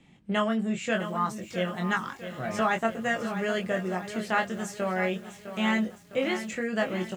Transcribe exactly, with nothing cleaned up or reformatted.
knowing who should have lost it to and not. Right. So I thought that that was really good. We got two sides of the story. And it is true that Rachel